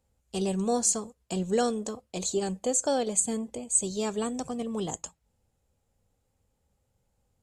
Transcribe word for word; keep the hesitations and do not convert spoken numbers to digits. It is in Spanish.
el hermoso, el blondo, el gigantesco adolescente seguía hablando con el mulato.